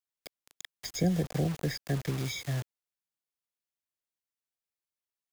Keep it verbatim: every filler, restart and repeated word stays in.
Сделай громкость на пятьдесят.